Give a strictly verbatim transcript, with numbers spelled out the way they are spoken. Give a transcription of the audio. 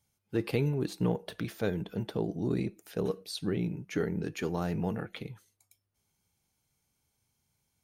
The king was not to be found until Louis-Philippe's reign during the July Monarchy.